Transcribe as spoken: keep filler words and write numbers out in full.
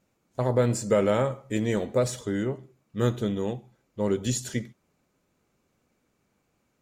Arbanz-Bala est né en Pasrur, maintenant dans le district